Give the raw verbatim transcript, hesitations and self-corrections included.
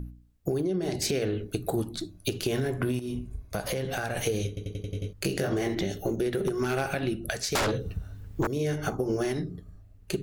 Winye me achiel ikuch ikiena dwi pa L R A kikamente obedo imara alip achiel mia abung'wen